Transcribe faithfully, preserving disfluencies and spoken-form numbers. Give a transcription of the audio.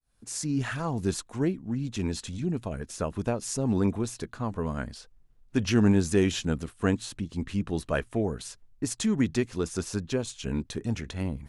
see how this great region is to unify itself without some linguistic compromise. The Germanization of the French-speaking peoples by force is too ridiculous a suggestion to entertain.